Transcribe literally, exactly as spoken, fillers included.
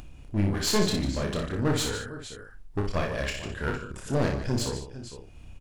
"We were sent to you by Doctor Mercer," replied Ashton-Kirk with flying pencil.